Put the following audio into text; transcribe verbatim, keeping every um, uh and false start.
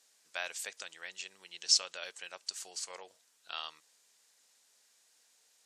bad effect on your engine when you decide to open it up to full throttle. Um,